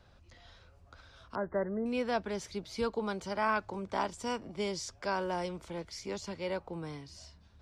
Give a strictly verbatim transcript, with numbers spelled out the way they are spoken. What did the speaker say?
El termini de prescripció començarà a comptar-se des que la infracció s'haguera comès.